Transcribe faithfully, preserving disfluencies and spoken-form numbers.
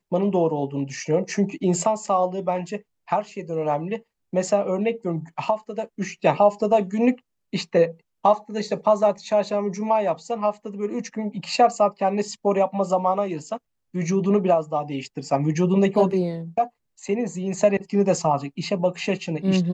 yapmanın doğru olduğunu düşünüyorum. Çünkü insan sağlığı bence her şeyden önemli. Mesela örnek veriyorum, haftada üç yani haftada günlük işte haftada işte pazartesi, çarşamba, cuma yapsan, haftada böyle üç gün ikişer saat kendine spor yapma zamanı ayırsan, vücudunu biraz daha değiştirsen, vücudundaki o Tabii. değişiklikler senin zihinsel etkini de sağlayacak. İşe bakış açını, Hı işte hı.